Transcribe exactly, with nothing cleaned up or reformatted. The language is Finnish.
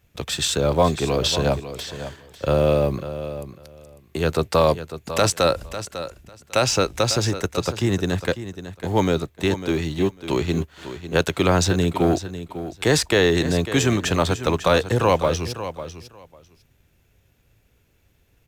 ja vankiloissa. Ja, öö, ja tota, tästä, tästä, tässä, tässä sitten tota, kiinnitin ehkä huomiota tiettyihin juttuihin. Ja että kyllähän se niinku keskeinen kysymyksen asettelu tai eroavaisuus